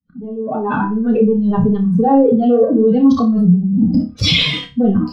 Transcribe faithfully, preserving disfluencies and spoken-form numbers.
Ya luego, a la misma que tiene la pena más grave, ya lo, lo veremos con más detenimiento. Bueno,